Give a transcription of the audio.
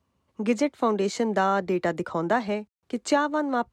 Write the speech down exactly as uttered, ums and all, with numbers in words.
ਗਿਜਟ foundation ਦਾ data ਦਿਖਾਉਂਦਾ ਹੈ ਕਿ ਚਾਹਵਾਨ ਮਾਪ